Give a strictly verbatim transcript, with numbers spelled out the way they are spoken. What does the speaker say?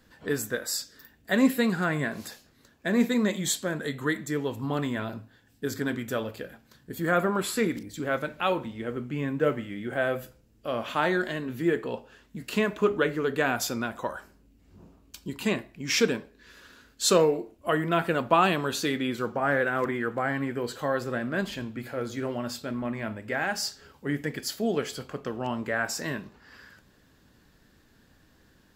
is this. Anything high-end, anything that you spend a great deal of money on is going to be delicate. If you have a Mercedes, you have an Audi, you have a B M W, you have a higher-end vehicle, you can't put regular gas in that car. You can't. You shouldn't. So are you not going to buy a Mercedes or buy an Audi or buy any of those cars that I mentioned because you don't want to spend money on the gas, or you think it's foolish to put the wrong gas in?